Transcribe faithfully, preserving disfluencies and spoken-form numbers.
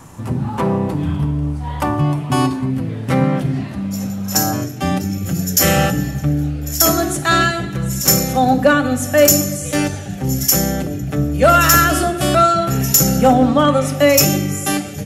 Summertime's forgotten space. Your eyes are from your mother's face.